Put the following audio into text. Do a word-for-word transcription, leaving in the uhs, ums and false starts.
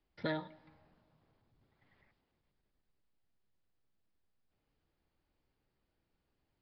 없어요.